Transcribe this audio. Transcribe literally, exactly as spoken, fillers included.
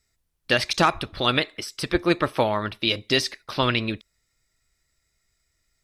Desktop deployment is typically performed via disk cloning utilities.